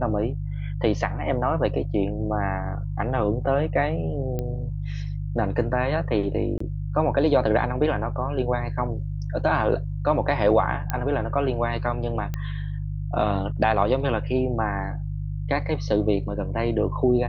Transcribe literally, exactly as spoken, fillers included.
đồng ý. Thì sẵn em nói về cái chuyện mà ảnh hưởng tới cái nền kinh tế á, thì thì có một cái lý do thực ra anh không biết là nó có liên quan hay không. Tức là có một cái hệ quả anh không biết là nó có liên quan hay không, nhưng mà uh, đại loại giống như là khi mà các cái sự việc mà gần đây được khui ra